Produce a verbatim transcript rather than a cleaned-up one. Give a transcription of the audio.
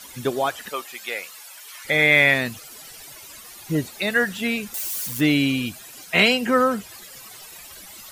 to watch coach a game. And his energy, the anger,